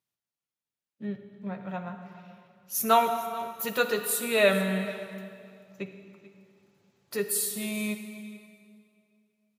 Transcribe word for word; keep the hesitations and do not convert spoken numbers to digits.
Mmh. Ouais, vraiment. Sinon, tu sais, toi, t'as-tu... Euh, t'as-tu